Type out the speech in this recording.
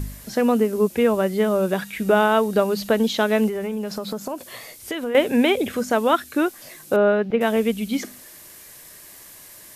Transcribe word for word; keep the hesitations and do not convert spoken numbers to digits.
seulement développé, on va dire, vers Cuba ou dans le Spanish Harlem des années mille neuf cent soixante. C'est vrai, mais il faut savoir que euh, dès l'arrivée du disque,